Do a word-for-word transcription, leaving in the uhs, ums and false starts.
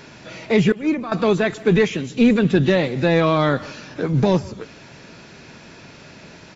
As you read about those expeditions, even today, they are both